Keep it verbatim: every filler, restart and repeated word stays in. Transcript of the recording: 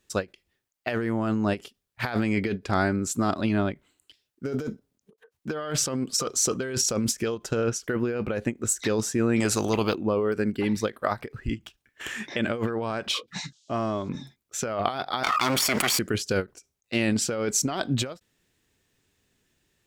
it's like everyone like having a good time. It's not, you know, like the, the there are some so, so there is some skill to Scriblio, but I think the skill ceiling is a little bit lower than games like Rocket League and Overwatch. Um, so I, I I'm super super stoked, and so it's not just